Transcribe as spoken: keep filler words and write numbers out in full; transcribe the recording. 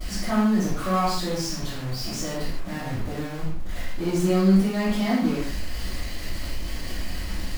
This come as a cross to its centers, he said rather bitterly. It is the only thing I can do.